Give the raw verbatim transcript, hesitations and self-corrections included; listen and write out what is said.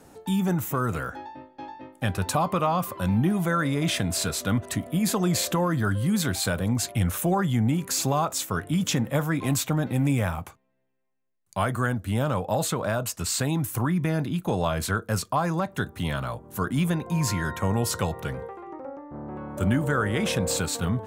even further. And to top it off, a new variation system to easily store your user settings in four unique slots for each and every instrument in the app. iGrand Piano also adds the same three-band equalizer as iLectric Piano for even easier tonal sculpting. The new variation system